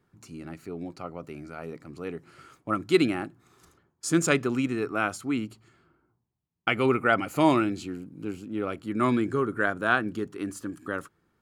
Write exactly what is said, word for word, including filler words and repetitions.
and I feel we'll talk about the anxiety that comes later. What I'm getting at, since I deleted it last week, I go to grab my phone and you're there's you're like you normally go to grab that and get the instant gratification.